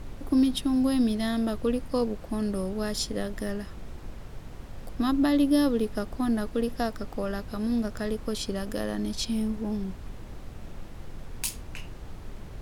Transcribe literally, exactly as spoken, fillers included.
Ku micungwa emiramba kuliko obukondo obwa kiragala. Ku mabbali ga buli kakonda kuliko akakoola kamu nga kaliko kiragala ne kyenvunvu.